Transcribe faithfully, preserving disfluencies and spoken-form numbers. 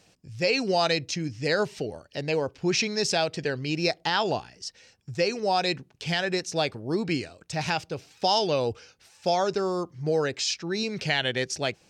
They wanted to, therefore, and they were pushing this out to their media allies, they wanted candidates like Rubio to have to follow farther, more extreme candidates like